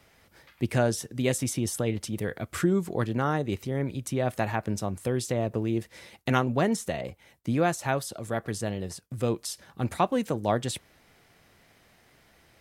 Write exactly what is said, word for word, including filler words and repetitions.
because the S E C is slated to either approve or deny the Ethereum E T F. That happens on Thursday, I believe. And on Wednesday, the U S House of Representatives votes on probably the largest